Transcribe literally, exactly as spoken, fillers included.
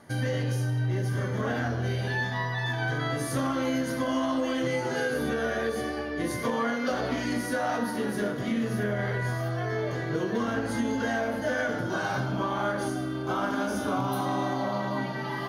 Fix is for Bradley. The song is for winning losers. It's for lucky substance abusers, the ones who left their black marks on us all.